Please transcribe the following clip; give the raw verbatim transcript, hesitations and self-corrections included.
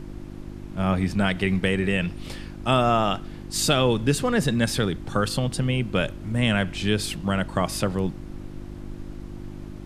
Oh, he's not getting baited in. Uh, so this one isn't necessarily personal to me, but man, I've just run across several